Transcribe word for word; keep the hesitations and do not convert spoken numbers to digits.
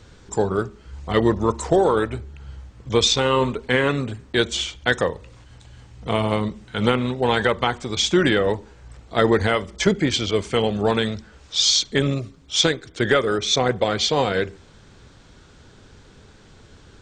recorder, I would record the sound and its echo. Um, and then when I got back to the studio, I would have two pieces of film running in sync together, side by side.